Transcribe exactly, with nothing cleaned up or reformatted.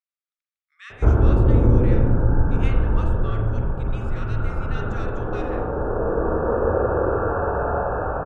ਮੈਂ ਵਿਸ਼ਵਾਸ ਨਹੀਂ ਹੋ ਰਿਹਾ ਕਿ ਇਹ ਨਵਾਂ ਸਮਾਰਟਫੋਨ ਕਿੰਨੀ ਜ਼ਿਆਦਾ ਤੇਜ਼ੀ ਨਾਲ ਚਾਰਜ ਹੁੰਦਾ ਹੈ।